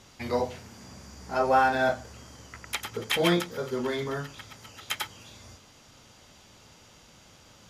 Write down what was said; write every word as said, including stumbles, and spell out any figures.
angle. I line up the point of the reamer